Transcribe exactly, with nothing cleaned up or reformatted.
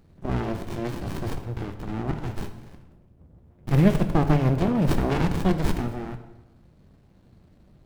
And here's the cool thing I'm doing, so I actually discovered